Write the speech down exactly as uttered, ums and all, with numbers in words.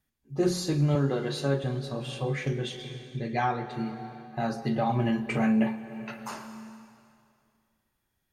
This signaled a resurgence of socialist legality as the dominant trend.